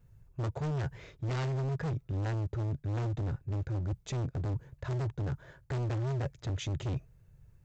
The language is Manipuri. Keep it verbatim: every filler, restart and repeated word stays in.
ꯃꯈꯣꯏꯅ ꯌꯥꯔꯤꯕꯃꯈꯩ ꯂꯟ ꯊꯨꯝ ꯂꯧꯗꯨꯅ ꯅꯤꯡꯊꯧꯒꯤ ꯆꯤꯡ ꯑꯗꯨ ꯊꯥꯗꯣꯛꯇꯨꯅ ꯀꯟꯗꯍꯥꯔꯗ ꯆꯪꯁꯤꯟꯈꯤ꯫